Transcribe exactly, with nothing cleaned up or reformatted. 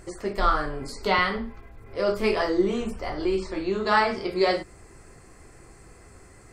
just click on scan. It will take at least, at least for you guys, if you guys